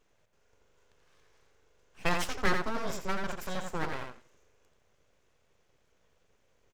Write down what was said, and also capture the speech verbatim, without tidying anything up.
Хочу пополнить номер телефона.